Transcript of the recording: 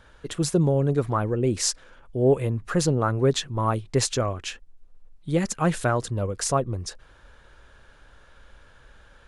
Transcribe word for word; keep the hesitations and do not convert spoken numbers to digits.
It was the morning of my release, or in prison language, my discharge. Yet I felt no excitement.